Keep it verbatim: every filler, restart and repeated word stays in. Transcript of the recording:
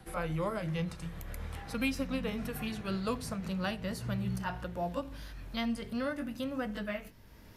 verify your identity. So basically the interface will look something like this when you tap the pop-up. And in order to begin with the verification